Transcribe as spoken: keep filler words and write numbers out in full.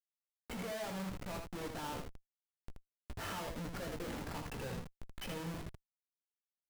Today I want to talk to you about how incredibly uncomfortable change